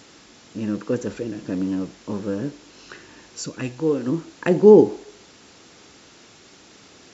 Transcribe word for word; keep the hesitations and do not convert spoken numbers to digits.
you know, because the friend are coming o- over. So I go, you know, I go